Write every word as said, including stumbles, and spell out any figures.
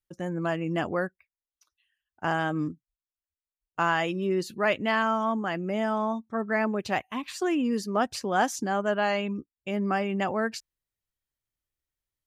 within the Mighty Network. Um, I use right now my mail program, which I actually use much less now that I'm in Mighty Networks.